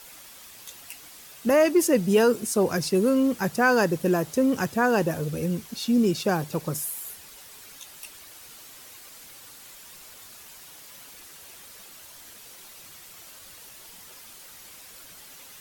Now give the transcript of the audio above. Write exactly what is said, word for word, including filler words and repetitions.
ɗaya bisa biyar sau ashirin a tara da talatin a tara da arba'in shi ne sha takwas.